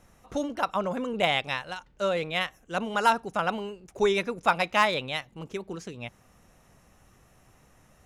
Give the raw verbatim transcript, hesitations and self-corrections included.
พุ่มกับเอาหนมให้มึงแดกอ่ะแล้วเอออย่างเงี้ยแล้วมึงมาเล่าให้กูฟังแล้วมึงคุยกันให้กูฟังใกล้ๆอย่างเงี้ยมึงคิดว่ากูรู้สึกยังไง